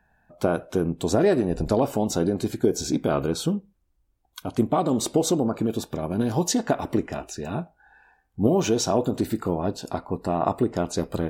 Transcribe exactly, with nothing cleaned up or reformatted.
tá, tento zariadenie, ten telefón sa identifikuje cez í pé adresu a tým pádom spôsobom, akým je to spravené, hociaká aplikácia môže sa autentifikovať ako tá aplikácia pre